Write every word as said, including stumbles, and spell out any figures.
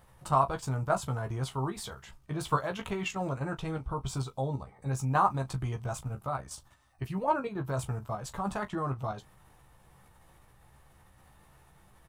topics and investment ideas for research. It is for educational and entertainment purposes only, and is not meant to be investment advice. If you want or need investment advice, contact your own advisor.